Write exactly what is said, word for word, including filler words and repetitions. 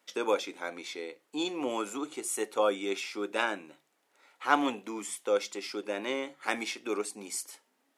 داشته باشید همیشه این موضوع که ستایش شدن همون دوست داشته شدنه همیشه درست نیست.